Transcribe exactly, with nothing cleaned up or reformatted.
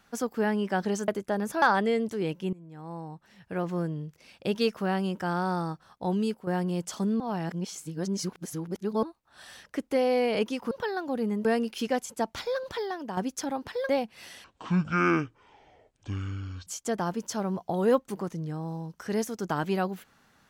그래서 고양이가 그래서 일단은 설 아는 또 얘기는요. 여러분, 애기 고양이가 어미 고양이의 전모와요. 이거 그때 애기 고양이 팔랑거리는 고양이 귀가 진짜 팔랑팔랑 나비처럼 팔랑데 그게 네. 진짜 나비처럼 어여쁘거든요. 그래서도 나비라고